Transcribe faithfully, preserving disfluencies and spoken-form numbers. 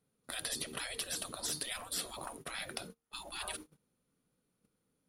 Городские правительства концентрируются вокруг проекта Албания.